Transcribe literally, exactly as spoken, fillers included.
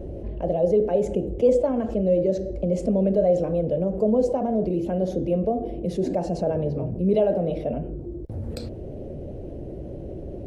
a través del país, que qué estaban haciendo ellos en este momento de aislamiento, ¿no? Cómo estaban utilizando su tiempo en sus casas ahora mismo. Y mira lo que me dijeron.